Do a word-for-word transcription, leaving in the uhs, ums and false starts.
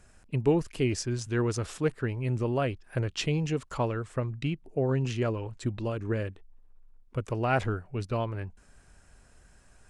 In both cases, there was a flickering in the light and a change of color from deep orange-yellow to blood red, but the latter was dominant.